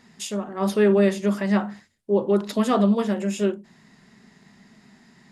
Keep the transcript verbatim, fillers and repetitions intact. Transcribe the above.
是吧？然后所以我也是就很想，我我从小的梦想就是